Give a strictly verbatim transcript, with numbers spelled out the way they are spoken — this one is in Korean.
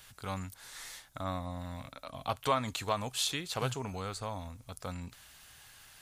그런 어, 압도하는 기관 없이 자발적으로 네. 모여서 어떤